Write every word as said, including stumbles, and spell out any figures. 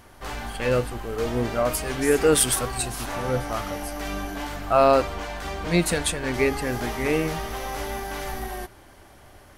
ხედავთ უკვე როგორ გააცებია და ზუსტად ისეთ იქნება ხახაც. Uh, meet and chain again, change the game.